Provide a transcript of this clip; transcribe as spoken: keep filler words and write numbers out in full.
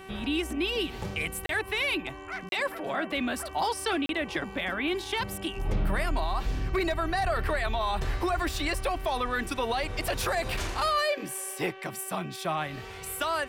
Beaties need. It's their thing. Therefore, they must also need a Gerberian Shepsky. Grandma? We never met our grandma. Whoever she is, don't follow her into the light. It's a trick. I'm sick of sunshine. Sun,